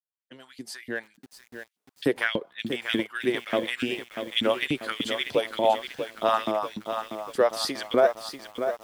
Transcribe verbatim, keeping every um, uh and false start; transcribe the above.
I mean, we can sit here and sit here and pick out and be nitty gritty about any, you know, any coach, any play call um, uh, throughout the season. But I,